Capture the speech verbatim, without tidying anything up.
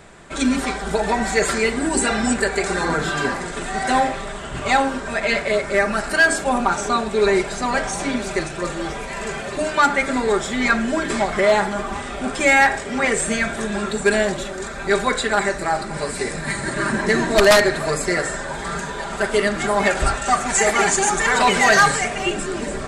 Vamos dizer assim, ele não usa muita tecnologia. Então, é, um, é, é uma transformação do leite. São laticínios que eles produzem, com uma tecnologia muito moderna, o que é um exemplo muito grande. Eu vou tirar retrato com você. Tem um colega de vocês que está querendo tirar um retrato. Só funciona esse sistema. Só pode.